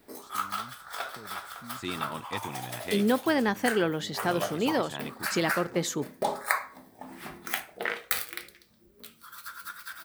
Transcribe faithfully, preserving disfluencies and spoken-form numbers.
Y no pueden hacerlo los Estados Unidos si la corte es sub.